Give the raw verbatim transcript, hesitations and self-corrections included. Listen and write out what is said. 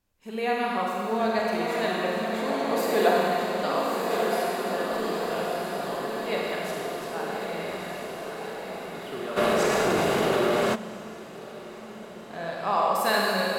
Helena har förmåga till självreflektion och skulle ha nytta av stereotyper. Det är kanske i Sverige. Tror jag. Ja, och sen